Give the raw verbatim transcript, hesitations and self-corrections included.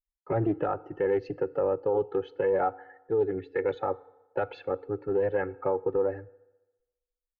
kandidaatidele esitatavate ootuste ja jõudmistega saab täpsemalt tutvuda R M K kodulehel.